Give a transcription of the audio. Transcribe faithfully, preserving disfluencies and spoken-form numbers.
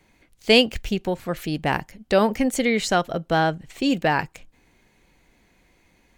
Thank people for feedback. Don't consider yourself above feedback.